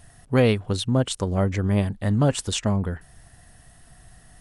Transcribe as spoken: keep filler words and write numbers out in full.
Ray was much the larger man and much the stronger.